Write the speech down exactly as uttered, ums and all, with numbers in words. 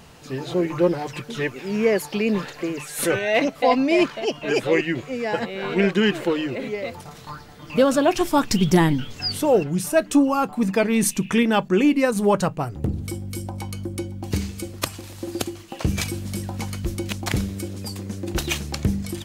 See, so you don't have to keep... Yes, clean it, please. For me. For you. Yeah. We'll do it for you. Yeah. There was a lot of work to be done. So we set to work with Karis to clean up Lydia's water pan.